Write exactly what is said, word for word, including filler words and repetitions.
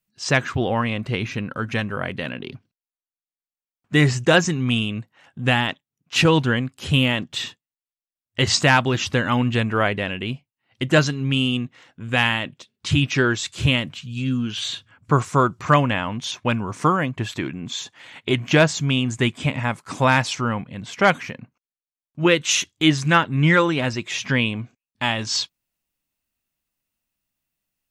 sexual orientation or gender identity. This doesn't mean that children can't establish their own gender identity. It doesn't mean that teachers can't use preferred pronouns when referring to students. It just means they can't have classroom instruction, which is not nearly as extreme as